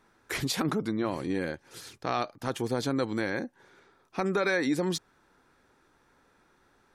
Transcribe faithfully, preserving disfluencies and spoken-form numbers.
괜찮거든요. 예. 다, 다 조사하셨나 보네. 한 달에 이삼십,